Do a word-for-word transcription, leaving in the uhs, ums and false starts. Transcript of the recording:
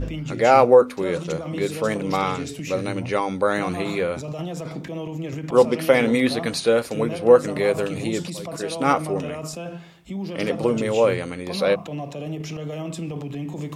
a guy I worked with, a good friend of mine by the name of John Brown. He uh, real big fan of music and stuff, and we was working together, and he had played Chris Knight for me, and it blew me away. I mean, he just